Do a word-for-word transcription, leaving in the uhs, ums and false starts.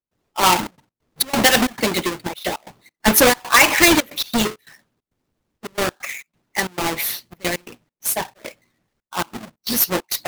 um, do have that have nothing to do with my show. And so I kind of keep work and life very separate. Um, just works